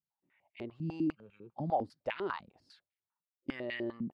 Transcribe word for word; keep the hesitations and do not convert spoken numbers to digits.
and he mm-hmm. almost dies. And